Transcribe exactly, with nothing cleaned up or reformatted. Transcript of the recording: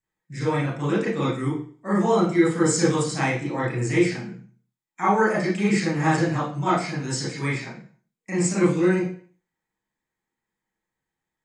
Join a political group or volunteer for a civil society organization. Our education hasn't helped much in this situation. Instead of learning